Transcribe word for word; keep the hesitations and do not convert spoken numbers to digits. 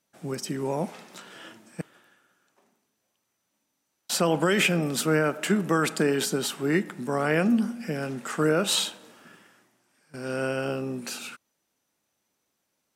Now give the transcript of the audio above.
with you all. Celebrations, we have two birthdays this week, Brian and Chris. And